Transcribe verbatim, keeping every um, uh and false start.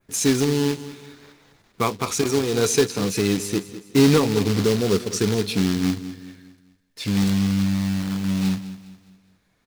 saison, par, par saison, il y en a sept, enfin, c'est, c'est énorme. Donc, au bout d'un moment, bah, forcément, tu, tu,